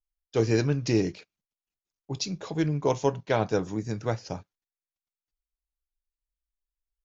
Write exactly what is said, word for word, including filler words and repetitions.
Doedd e ddim yn deg. Wyt ti'n cofio nhw'n gorfod gadael flwyddyn diwethaf?